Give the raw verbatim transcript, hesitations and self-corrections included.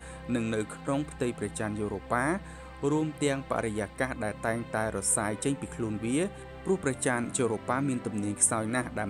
nâng nơi trong Tâyประจัน Europa รวมเตียงปริยากาศได้แต่งตายรถสายเจงปิคลูนเวียรูปประจัน Europa มีตำแหน่งสายหน้าด